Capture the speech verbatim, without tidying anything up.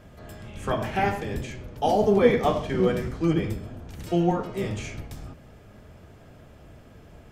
from half inch all the way up to and including four inch